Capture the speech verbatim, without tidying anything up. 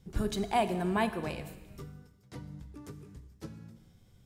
Poach an egg in the microwave.